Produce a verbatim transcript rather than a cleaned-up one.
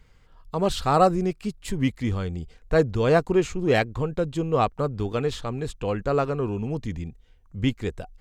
আমার সারাদিনে কিচ্ছু বিক্রি হয়নি, তাই দয়া করে শুধু এক ঘন্টার জন্য আপনার দোকানের সামনে স্টলটা লাগানোর অনুমতি দিন। বিক্রেতা